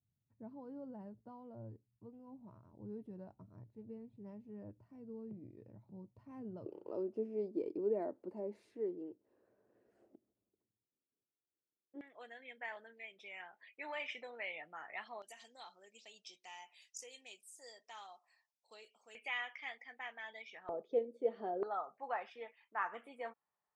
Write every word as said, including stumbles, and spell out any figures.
然后我又来到了温哥华，我就觉得啊，这边实在是太多雨，然后太冷了，就是也有点不太适应。嗯，我能明白，我能明白你这样，因为我也是东北人嘛，然后我在很暖和的地方一直待，所以每次到回回家看看爸妈的时候，天气很冷，不管是哪个季节。